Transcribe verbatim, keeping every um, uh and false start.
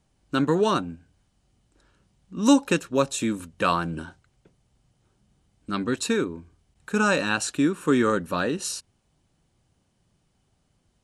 Number one. Look at what you've done. Number two. Could I ask you for your advice?